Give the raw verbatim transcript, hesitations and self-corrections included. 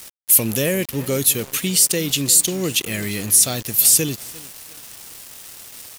From there it will go to a pre-staging storage area inside the facility.